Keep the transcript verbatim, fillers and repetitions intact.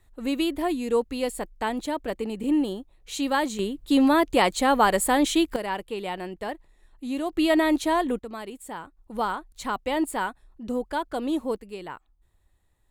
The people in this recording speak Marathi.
विविध युरोपीय सत्तांच्या प्रतिनिधींनी शिवाजी किंवा त्याच्या वारसांशी करार केल्यानंतर, युरोपीयनांच्या लुटमारीचा वा छाप्यांचा धोका कमी होत गेला.